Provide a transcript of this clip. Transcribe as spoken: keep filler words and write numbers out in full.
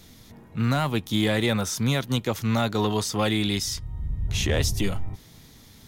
Навыки и арена смертников на голову свалились. К счастью.